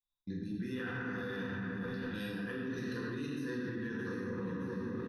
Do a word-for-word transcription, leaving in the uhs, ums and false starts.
اللي بيبيع آه، آه، علبة الكبريت زي اللي بيبيع الطيارة.